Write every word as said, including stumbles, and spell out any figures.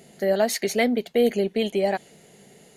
ja laskis lembit peeglil pildi ära.